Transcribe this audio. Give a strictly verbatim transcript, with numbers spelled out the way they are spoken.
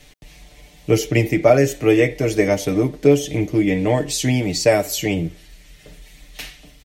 Los principales proyectos de gasoductos incluyen Nord Stream y South Stream.